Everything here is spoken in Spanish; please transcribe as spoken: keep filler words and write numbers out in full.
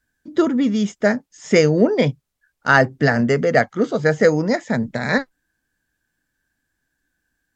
Iturbidista se une al plan de Veracruz, o sea, se une a Santa Anna.